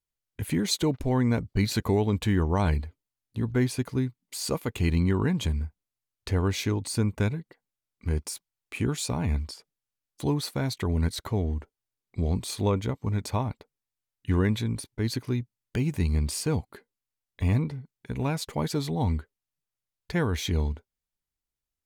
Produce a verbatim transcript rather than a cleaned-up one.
If you're still pouring that basic oil into your ride, you're basically suffocating your engine. TerraShield Synthetic? It's pure science. Flows faster when it's cold. Won't sludge up when it's hot. Your engine's basically bathing in silk. And it lasts twice as long. TerraShield.